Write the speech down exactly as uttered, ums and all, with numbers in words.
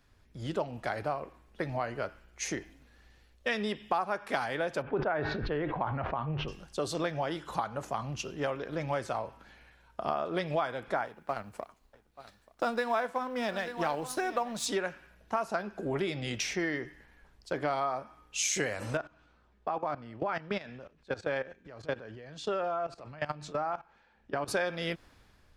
移动改到另外一个去，因为你把它改了，就不再是这一款的房子了，就是另外一款的房子，要另外找呃另外的盖的办法。但另外一方面呢，有些东西呢，他想鼓励你去这个选的，包括你外面的这些有些的颜色啊，什么样子啊，有些你